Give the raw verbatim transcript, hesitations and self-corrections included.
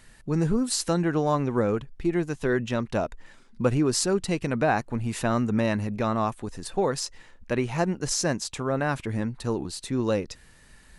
When the hooves thundered along the road, Peter the Third jumped up, but he was so taken aback when he found the man had gone off with his horse that he hadn't the sense to run after him till it was too late.